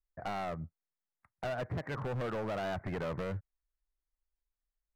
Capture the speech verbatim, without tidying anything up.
um, a, a technical hurdle that I have to get over.